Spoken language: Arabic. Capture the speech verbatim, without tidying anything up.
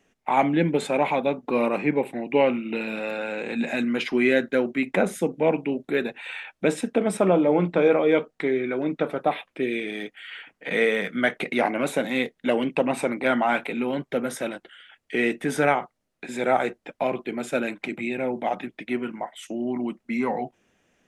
عاملين بصراحة ضجة رهيبة في موضوع ال- ال- المشويات ده، وبيكسب برضه وكده. بس انت مثلا لو انت ايه رأيك لو انت فتحت آه، مك... يعني مثلا ايه، لو انت مثلا جاي معاك اللي هو انت مثلا آه، تزرع زراعة أرض مثلا كبيرة، وبعدين تجيب المحصول وتبيعه،